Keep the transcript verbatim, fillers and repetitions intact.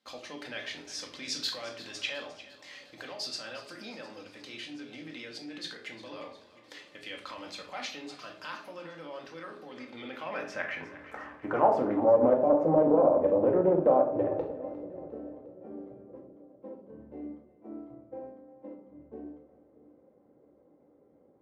cultural connections, so please subscribe to this channel. You can also sign up for email notifications of new videos in the description below. If you have comments or questions, I'm at alliterative on Twitter, or leave them in the comments section. You can also read more of my thoughts on my blog at alliterative dot net.